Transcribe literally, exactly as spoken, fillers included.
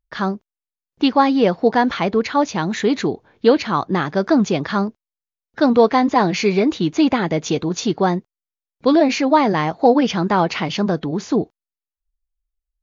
康。地瓜叶护肝排毒超强，水煮、油炒哪个更健康？更多肝脏是人体最大的解毒器官，不论是外来或胃肠道产生的毒素，